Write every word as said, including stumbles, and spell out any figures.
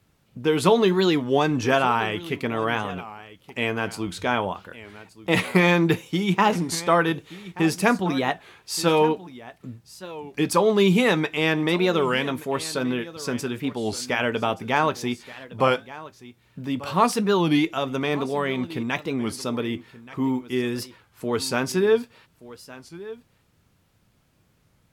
there's only really one Jedi really kicking one around, Jedi kicking and that's around. Luke Skywalker. And, that's Luke Skywalker. and he hasn't started he hasn't his temple started yet, so, temple yet. so it's only him and maybe other random Force-sensitive people scattered about the galaxy, but the possibility of the Mandalorian connecting with somebody who is Force-sensitive, Force-sensitive,